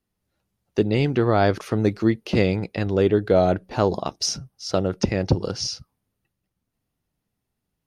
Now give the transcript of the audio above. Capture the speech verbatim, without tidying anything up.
The name derived from the Greek king and later god Pelops, son of Tantalus.